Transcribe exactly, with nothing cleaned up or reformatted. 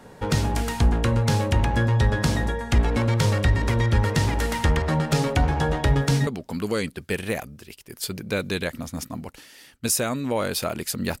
Bokom, då var jag inte beredd riktigt, så det, det räknas nästan bort. Men sen var jag så här liksom